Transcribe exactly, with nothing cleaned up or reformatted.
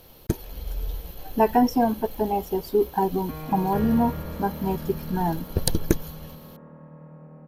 La canción pertenece a su álbum homónimo Magnetic Man.